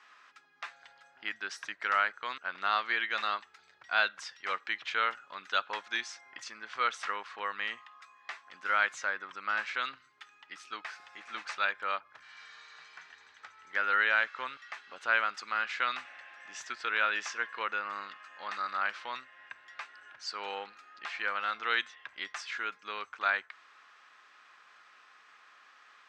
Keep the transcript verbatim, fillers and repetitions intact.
hit the sticker icon, and now we're gonna add your picture on top of this. It's in the first row for me, in the right side of the mansion. It looks it looks like a gallery icon, but I want to mention this tutorial is recorded on, on an iPhone, so if you have an Android, it should look like